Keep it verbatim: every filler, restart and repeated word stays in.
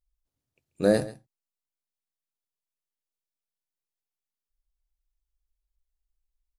né?